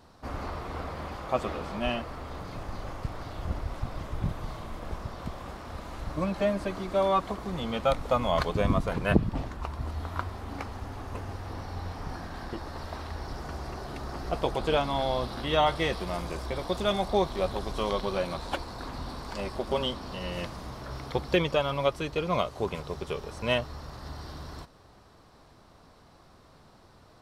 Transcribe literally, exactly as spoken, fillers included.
箇所ですね。運転席側、特に目立ったのはございませんね。あとこちらのリアゲートなんですけど、こちらも後期は特徴がございます。えー、ここに、えー、取っ手みたいなのがついているのが後期の特徴ですね。